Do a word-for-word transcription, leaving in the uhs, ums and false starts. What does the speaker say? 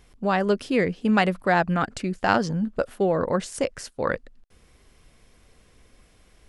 Why, look here, he might have grabbed not two thousand, but four or six for it.